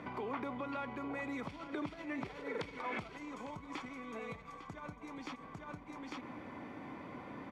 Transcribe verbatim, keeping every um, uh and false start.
cold blood मेरी hood मेरी होगी सील चल की मशीन चल की मशीन